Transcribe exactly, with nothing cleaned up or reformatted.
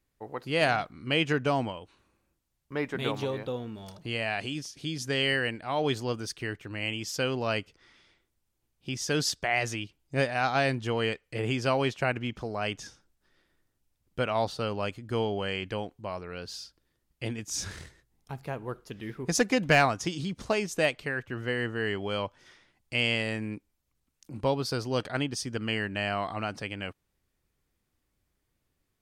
Or what's yeah, Major Domo. Major Domo. Major yeah. Domo. Yeah, he's he's there, and I always love this character, man. He's so like, he's so spazzy. I, I enjoy it, and he's always trying to be polite, but also like, go away, don't bother us. And it's, I've got work to do. It's a good balance. He he plays that character very very well, and Bulba says, "Look, I need to see the mayor now. I'm not taking no."